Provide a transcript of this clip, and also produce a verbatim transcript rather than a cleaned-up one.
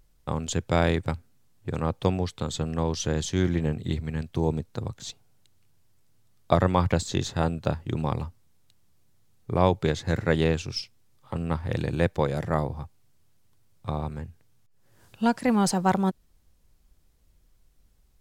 on se päivä, jona tomustansa nousee syyllinen ihminen tuomittavaksi. Armahda siis häntä, Jumala. Laupias Herra Jeesus, anna heille lepo ja rauha. Aamen. Lacrimosa varmaan